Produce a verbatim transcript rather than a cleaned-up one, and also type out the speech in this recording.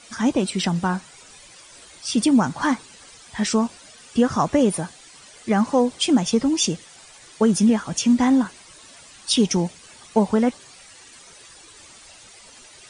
还得去上班。洗净碗筷，他说，叠好被子，然后去买些东西。我已经列好清单了。记住，我回来